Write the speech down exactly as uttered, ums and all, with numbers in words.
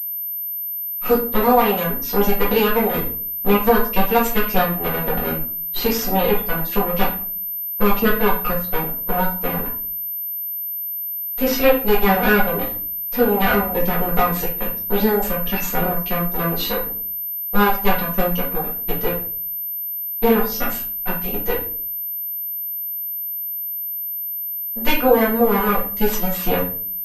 sjuttonåringen som sitter bredvid mig med vodkaflaska klädd mellan benen kysser mig utan att fråga och jag knäpper upp höften och mötte henne. Till slut ligger han över mig, tunga andetag mot ansiktet och jeansen pressar mot kanten av min kjol. Och allt jag kan tänka på är du. Jag låtsas att det är du. Det går en månad tills vi ser